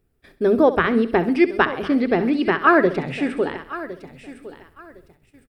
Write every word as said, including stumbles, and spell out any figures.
能够把你百分之百甚至百分之一百二的展示出来。